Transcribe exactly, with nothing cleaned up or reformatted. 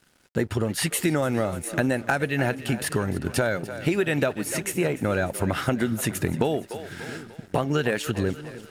They put on sixty-nine runs, and then Aberdeen had to keep scoring with the tail. He would end up with sixty-eight not out from one hundred sixteen balls. Bangladesh would limp